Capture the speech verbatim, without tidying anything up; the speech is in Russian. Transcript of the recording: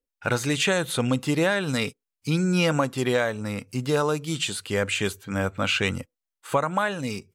различаются материальные и нематериальные идеологические общественные отношения. Формальные